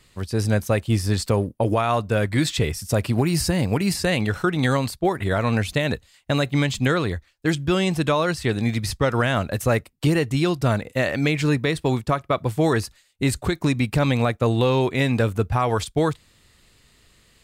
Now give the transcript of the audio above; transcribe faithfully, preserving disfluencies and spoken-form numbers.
And it's like he's just a, a wild uh, goose chase. It's like, what are you saying? What are you saying? You're hurting your own sport here. I don't understand it. And like you mentioned earlier, there's billions of dollars here that need to be spread around. It's like, get a deal done. Major League Baseball, we've talked about before, is is quickly becoming like the low end of the power sports.